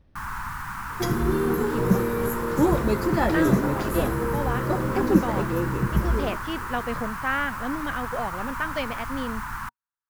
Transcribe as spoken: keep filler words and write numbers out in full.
โอ้ไม่ขึ้นได้เลยไม่ขึ้นได้เพราะว่าก็ต้องบอกนี่คือเพจที่เราไปคนสร้างแล้วมึงมาเอากูออกแล้วมันตั้งตัวเองเป็นแอดมิน